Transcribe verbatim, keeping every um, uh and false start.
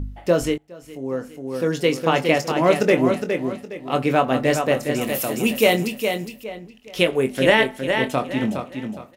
does it for, for Thursday's podcast. Tomorrow's the big one. The big one. I'll give out my best bets for the N F L weekend. Can't wait for that. We'll talk to you tomorrow.